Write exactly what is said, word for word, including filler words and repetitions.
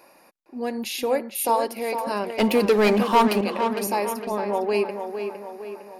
One short, solitary clown entered the ring honking an oversized horn while waving.